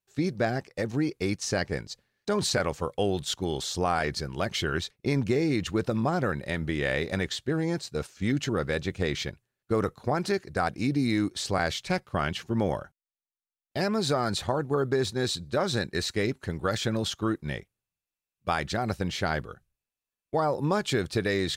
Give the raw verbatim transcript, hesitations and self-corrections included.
Feedback every eight seconds. Don't settle for old-school slides and lectures. Engage with the modern M B A and experience the future of education. Go to quantic.edu slash TechCrunch for more. Amazon's hardware business doesn't escape congressional scrutiny. By Jonathan Scheiber. While much of today's